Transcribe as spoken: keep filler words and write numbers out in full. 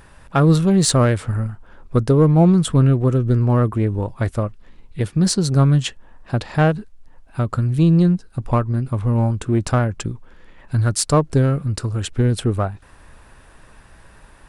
I was very sorry for her, but there were moments when it would have been more agreeable, I thought, if Missus Gummidge had had a convenient apartment of her own to retire to, and had stopped there until her spirits revived.